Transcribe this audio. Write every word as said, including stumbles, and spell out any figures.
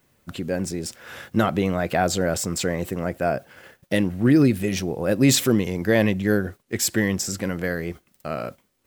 Cubensis, not being like Azurescence or anything like that, and really visual, at least for me. And granted, your experience is going to vary uh,